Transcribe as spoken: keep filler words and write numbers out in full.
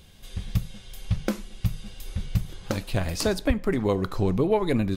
Okay, so it's been pretty well recorded, but what we're going to do